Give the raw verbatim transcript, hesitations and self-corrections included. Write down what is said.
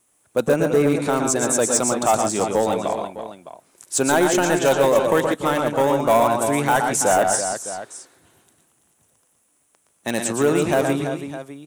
But then the baby comes and it's like someone tosses you a bowling ball. So now you're trying to juggle a porcupine, a bowling ball, and three hacky sacks. And it's really heavy.